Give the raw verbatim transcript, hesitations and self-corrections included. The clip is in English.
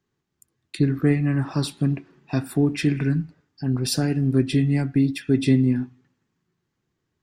Kilrain and her husband have four children and reside in Virginia Beach, Virginia.